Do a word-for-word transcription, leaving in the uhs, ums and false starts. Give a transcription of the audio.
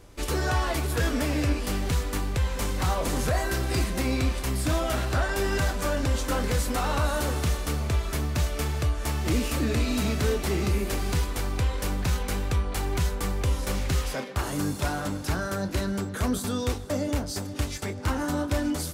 Leicht für mich, auch wenn ich dich zur Hölle wünscht manches Mal. Ich liebe dich. Seit ein paar Tagen kommst du erst spät abends